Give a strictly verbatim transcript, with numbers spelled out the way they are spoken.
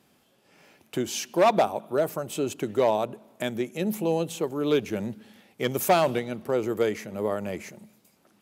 to scrub out references to God and the influence of religion in the founding and preservation of our nation.